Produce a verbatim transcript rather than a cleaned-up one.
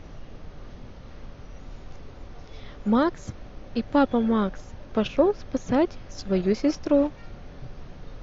Макс и папа Макс пошел спасать свою сестру.